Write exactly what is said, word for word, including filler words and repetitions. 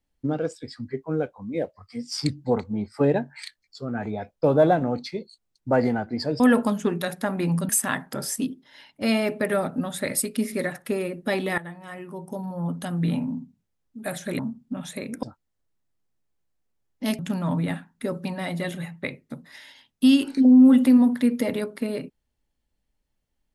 misma restricción que con la comida, porque si por mí fuera, sonaría toda la noche vallenato y salsa. O lo consultas también con... Exacto, sí. Eh, pero no sé, si quisieras que bailaran algo como también la suelen, no sé, eh, tu novia, ¿qué opina ella al respecto? Y un último criterio que